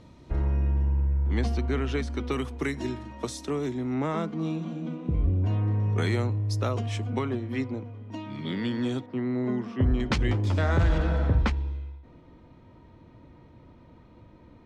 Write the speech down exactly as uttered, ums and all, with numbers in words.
Вместо гаражей, с которых прыгали, построили магний. Район стал еще более видным, но меня к нему уже не притянет.